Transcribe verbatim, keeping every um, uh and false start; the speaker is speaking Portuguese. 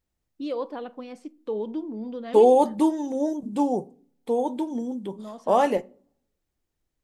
E outra, ela conhece todo mundo, né, menina? Todo mundo, todo mundo. Nossa, ela. Olha.